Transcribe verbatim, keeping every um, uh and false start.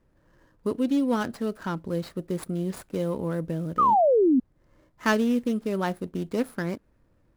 What would you want to accomplish with this new skill or ability? How do you think your life would be different